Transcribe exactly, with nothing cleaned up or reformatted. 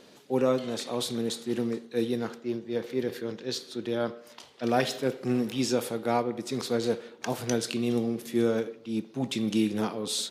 oder das Außenministerium, je nachdem, wer federführend ist, zu der erleichterten Visavergabe bzw. Aufenthaltsgenehmigung für die Putin-Gegner aus